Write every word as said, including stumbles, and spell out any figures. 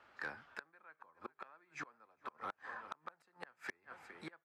També recordo que l'avi Joan de la Torre em va ensenyar a fer i a